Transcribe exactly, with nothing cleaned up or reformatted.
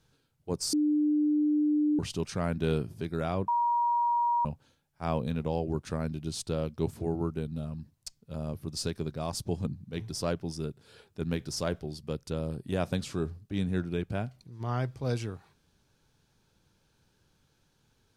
what's we're still trying to figure out, you know, how in it all we're trying to just uh, go forward and um, uh, for the sake of the gospel and make disciples that, that make disciples. But, uh, yeah, thanks for being here today, Pat. My pleasure.